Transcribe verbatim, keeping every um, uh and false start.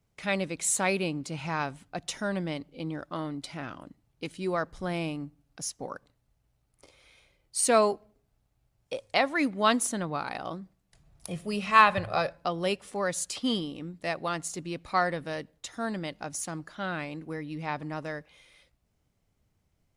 kind of exciting to have a tournament in your own town if you are playing a sport. So every once in a while, if we have an, a, a Lake Forest team that wants to be a part of a tournament of some kind where you have another